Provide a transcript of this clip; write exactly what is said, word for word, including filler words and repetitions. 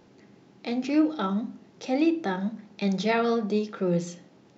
Andrew Ang Kelly Tang and Gerald De Cruz